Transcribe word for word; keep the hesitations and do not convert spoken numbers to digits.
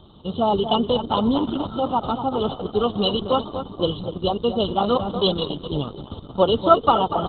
Esa de Alicante también quiere ser la casa de los futuros médicos de los estudiantes del grado de Medicina. Por eso, para